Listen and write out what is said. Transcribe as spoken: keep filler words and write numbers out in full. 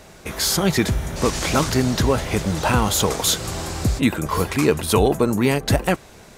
Excited, but plugged into a hidden power source. You can quickly absorb and react to everything.